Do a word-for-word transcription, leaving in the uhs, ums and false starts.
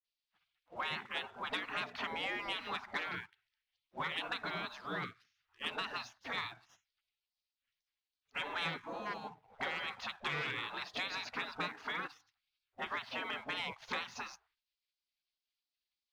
We're in, we don't have communion with God. We're in the God's roof, into his path. And we are all going to die unless Jesus comes back first. Every human being faces